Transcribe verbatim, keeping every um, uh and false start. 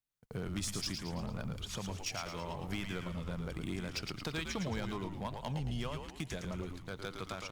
biztosítva van az ember szabadsága, védve van az emberi élet, stb. Tehát egy csomó olyan dolog van, ami miatt kitermelődhetett a társadalom.